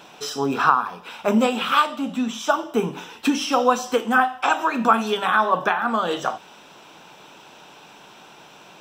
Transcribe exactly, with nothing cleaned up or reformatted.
high. And they had to do something to show us that not everybody in Alabama is a